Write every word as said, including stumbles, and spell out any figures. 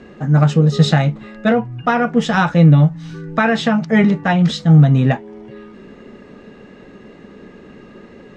nakasulat sa site. Pero para po sa akin, no, para siyang early times ng Manila.